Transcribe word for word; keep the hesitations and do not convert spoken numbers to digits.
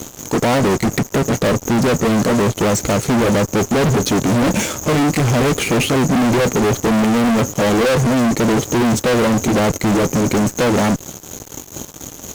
बता दें कि टिकटॉक स्टार पूजा प्रियंका दोस्तों आज काफी ज्यादा पॉपुलर हो चुकी हैं और इनके हर एक सोशल मीडिया पर दोस्तों मिलियन में फॉलोअर हैं। इनके दोस्तों इंस्टाग्राम की बात की जाती है कि इंस्टाग्राम